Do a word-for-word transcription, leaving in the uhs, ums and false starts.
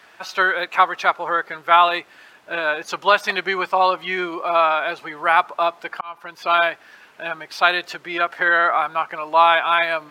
Pastor at Calvary Chapel, Hurricane Valley. Uh, it's a blessing to be with all of you uh, as we wrap up the conference. I am excited to be up here. I'm not going to lie. I am